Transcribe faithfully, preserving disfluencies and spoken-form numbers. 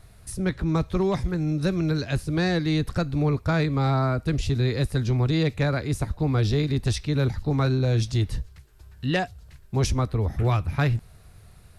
اسمك مطروح من ضمن الاسماء اللي يتقدموا القائمه تمشي لرئاسه الجمهوريه كرئيس حكومه جاي لتشكيل الحكومه الجديد. لا مش مطروح، واضح. هاي